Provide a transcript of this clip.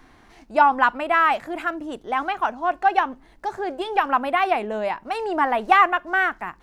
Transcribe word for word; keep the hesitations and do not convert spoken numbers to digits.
ยอมรับไม่ได้คือทำผิดแล้วไม่ขอโทษก็ยอมก็คือยิ่งยอมรับไม่ได้ใหญ่เลยอ่ะไม่มีมารยาทมากๆอ่ะ